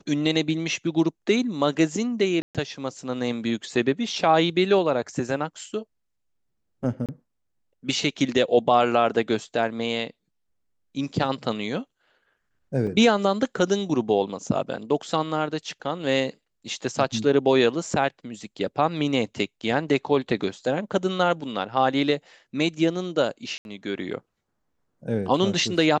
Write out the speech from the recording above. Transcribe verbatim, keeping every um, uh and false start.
ünlenebilmiş bir grup değil. Magazin değeri taşımasının en büyük sebebi şaibeli olarak Sezen Aksu Hı hı. bir şekilde o barlarda göstermeye imkan tanıyor. Evet. Bir yandan da kadın grubu olması abi. Yani doksanlarda çıkan ve işte Hı hı. saçları boyalı, sert müzik yapan, mini etek giyen, dekolte gösteren kadınlar bunlar. Haliyle medyanın da işini görüyor. Evet, Onun dışında haklısın.